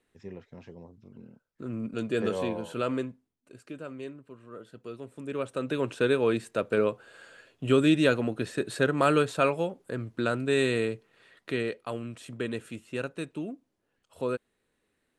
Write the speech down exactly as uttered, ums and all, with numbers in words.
decirlo, es que no sé cómo... Lo entiendo, pero... sí, solamente... Es que también pues, se puede confundir bastante con ser egoísta, pero yo diría como que se- ser malo es algo en plan de que aun sin beneficiarte tú, joder.